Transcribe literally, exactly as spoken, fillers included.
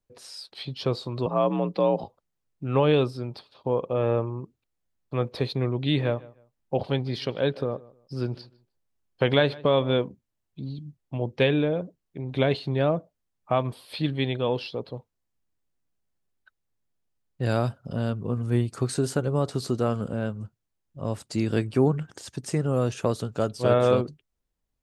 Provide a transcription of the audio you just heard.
Features und so haben und auch neuer sind vor, ähm, von der Technologie her, auch wenn die schon älter sind. Vergleichbare I- Modelle im gleichen Jahr haben viel weniger Ausstattung. Ja, ähm, und wie guckst du das dann immer? Tust du dann ähm, auf die Region das beziehen oder schaust du in ganz Äh, Deutschland?